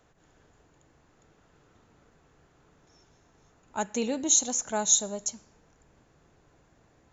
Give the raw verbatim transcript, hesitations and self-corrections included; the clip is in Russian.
а ты любишь раскрашивать